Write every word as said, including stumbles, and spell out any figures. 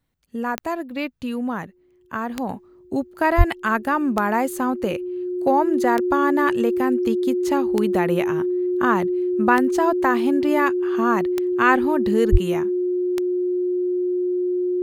ᱞᱟᱛᱟᱨ grade tumour ᱟᱨᱦᱚᱸ ᱩᱯᱠᱟᱹᱨᱟᱱ ᱟᱜᱟᱢ ᱵᱟᱰᱟᱭ ᱥᱟᱣᱛᱮ ᱠᱚᱢ ᱡᱟᱨᱯᱟ ᱟᱱᱟᱜ ᱞᱮᱠᱟᱱ ᱛᱤᱠᱤᱪᱪᱷᱟ ᱦᱩᱭ ᱫᱟᱲᱮᱭᱟᱜᱼᱟ ᱟᱨ ᱵᱟᱧᱪᱟᱣ ᱛᱟᱦᱮᱸᱱ ᱨᱮᱭᱟᱜ ᱦᱟᱨ ᱟᱨᱦᱚᱸ ᱰᱷᱮᱨ ᱜᱮᱭᱟ ᱾